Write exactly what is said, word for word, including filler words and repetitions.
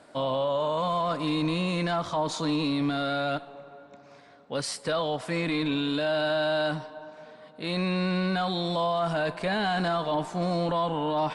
خائنين خصيما واستغفر الله إن الله كان غفورا رحيما.